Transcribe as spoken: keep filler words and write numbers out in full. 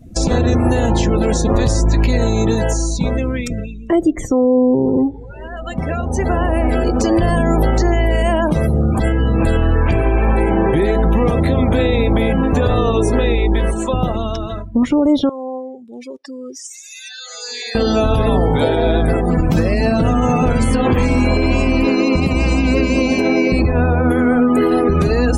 Addiction. Bonjour les gens, bonjour tous.